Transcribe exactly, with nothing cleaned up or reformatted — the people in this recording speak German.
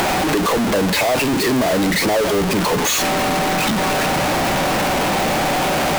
bekommt beim Tadeln immer einen knallroten Kopf.